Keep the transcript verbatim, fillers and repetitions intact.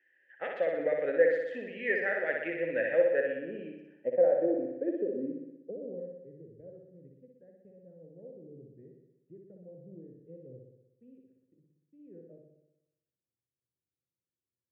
I'm talking about for the next two years, how do I give him the help that he needs, and can I do it efficiently, or is it better for me to kick that can down the road a little bit, get someone who is in the fear of